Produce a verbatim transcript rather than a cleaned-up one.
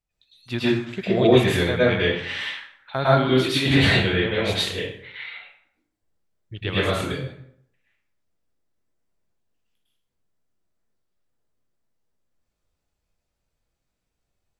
じゅう結構多いですよね。なので、把握しきれないのでメモして見てますね。